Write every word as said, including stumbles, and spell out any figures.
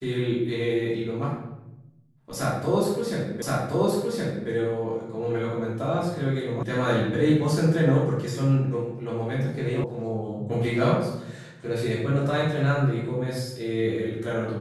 El, eh, y lo más, o sea, todo es crucial, o sea, todo es crucial, pero como me lo comentabas, creo que lo más, el tema del pre y post entreno, porque son lo- los momentos que veíamos como complicados, pero si después no estás entrenando y comes, eh, el, claro,